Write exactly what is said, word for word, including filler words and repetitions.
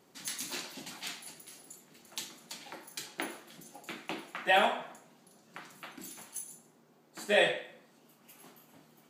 Down. Stay.